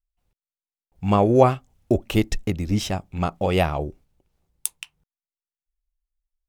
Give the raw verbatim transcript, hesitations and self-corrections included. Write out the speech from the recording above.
Maua oket e dirisha ma oyaw.